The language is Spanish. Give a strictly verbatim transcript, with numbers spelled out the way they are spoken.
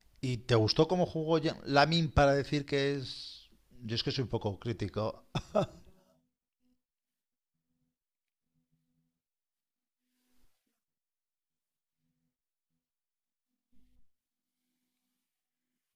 ¿Y te gustó cómo jugó Ya- Lamine para decir que es... Yo es que soy un poco crítico.